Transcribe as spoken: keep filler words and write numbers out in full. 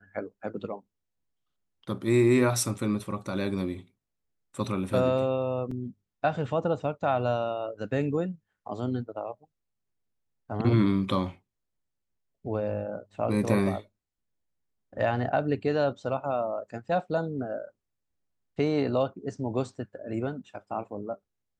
حلو، بحب الدراما. طب ايه ايه احسن فيلم اتفرجت عليه اجنبي الفترة اللي فاتت دي؟ أم... اخر فتره اتفرجت على ذا بينجوين، اظن انت تعرفه. تمام. امم طبعا. ايه واتفرجت برضه على، تاني؟ يعني قبل كده بصراحه كان في افلام، في اللي هو اسمه جوست تقريبا، مش عارف تعرفه ولا لا.